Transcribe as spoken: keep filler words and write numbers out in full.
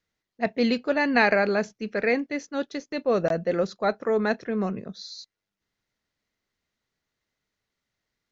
La película narra las diferentes noches de boda de los cuatro matrimonios.